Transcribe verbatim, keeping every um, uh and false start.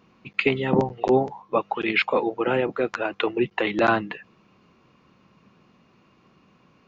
i Kenya bo ngo bakoreshwa uburaya bw'agahato muri Thailand